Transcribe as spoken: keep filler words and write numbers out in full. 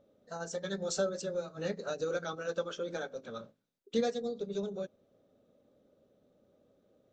আহ, সেখানে মশা রয়েছে অনেক, আহ, যেগুলো কামড়ালে তোমার শরীর খারাপ করতে পারে। ঠিক আছে বন্ধু, তুমি যখন বল-